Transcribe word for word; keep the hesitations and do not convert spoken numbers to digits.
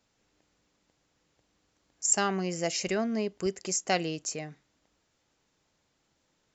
самые изощренные пытки столетия